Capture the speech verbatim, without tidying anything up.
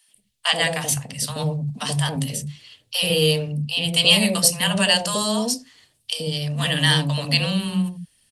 a la casa, que somos bastantes. Eh, y tenía que cocinar para todos. Eh, bueno, nada, como que en un